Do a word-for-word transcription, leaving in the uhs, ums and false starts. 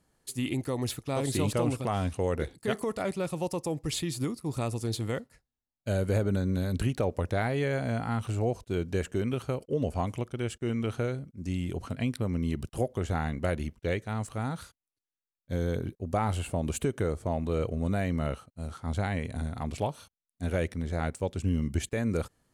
Die inkomensverklaring zelfstandigen geworden. Kun je ja. kort uitleggen wat dat dan precies doet? Hoe gaat dat in zijn werk? Uh, we hebben een, een drietal partijen uh, aangezocht. De deskundigen, onafhankelijke deskundigen, die op geen enkele manier betrokken zijn bij de hypotheekaanvraag. Uh, op basis van de stukken van de ondernemer uh, gaan zij uh, aan de slag. En rekenen ze uit wat is nu een bestendig